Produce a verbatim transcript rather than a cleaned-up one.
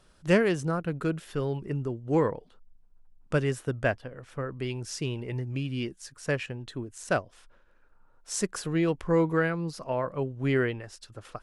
There is not a good film in the world, but is the better for being seen in immediate succession to itself. Six reel programs are a weariness to the flesh.